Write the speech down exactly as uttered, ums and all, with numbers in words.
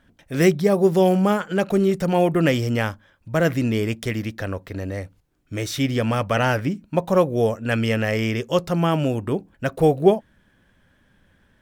Thengia guthoma na kunyita maundu na ihenya, mbarathi nĩ ĩrĩ kĩririkano kĩnene. Meciria ma mbarathi makoragwo na mĩena ĩrĩ o ta ma mũndũ, na koguo